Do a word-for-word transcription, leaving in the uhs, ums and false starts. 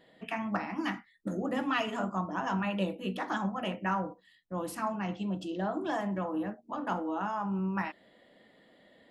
căn bản nè, đủ để may thôi, còn bảo là may đẹp thì chắc là không có đẹp đâu. Rồi sau này khi mà chị lớn lên rồi á, bắt đầu á, mà